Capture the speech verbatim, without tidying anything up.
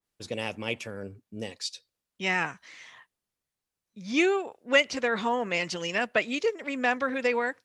was going to have my turn next. Yeah. You went to their home, Angelina, but you didn't remember who they were?